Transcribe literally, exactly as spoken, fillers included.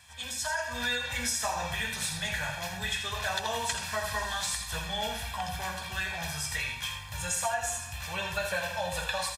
Inside we will install a Bluetooth microphone which will allow the performance to move comfortably on the stage. The size will depend on the customer.